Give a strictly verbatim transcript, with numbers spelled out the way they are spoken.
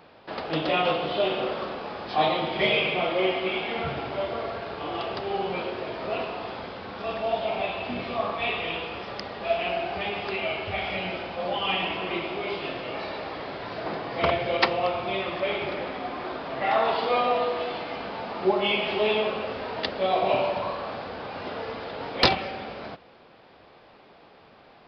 is down at the center. I can change my weight feature. I'm not fooling with the clip. The clip also has two sharp edges that have the tendency of catching the line pretty twisted. Okay, so it's a lot cleaner paper. Barrel swivel, forty inch leader, so